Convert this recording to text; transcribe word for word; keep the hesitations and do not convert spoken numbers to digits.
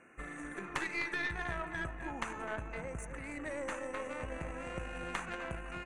Vive là on a pour exprimer.